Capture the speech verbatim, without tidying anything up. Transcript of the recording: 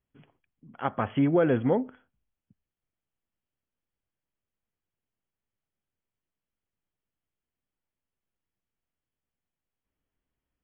apacigua el smog?